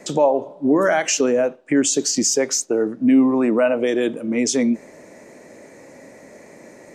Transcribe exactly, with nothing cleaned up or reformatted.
First of all, we're actually at Pier sixty-six, their newly renovated, amazing